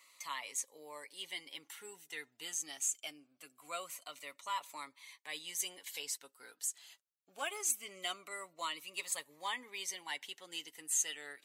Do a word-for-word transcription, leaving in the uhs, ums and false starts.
monetize or even improve their business and the growth of their platform by using Facebook groups. What is the number one, if you can give us like one reason why people need to consider